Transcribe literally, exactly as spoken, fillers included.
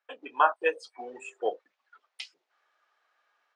and the market goes up,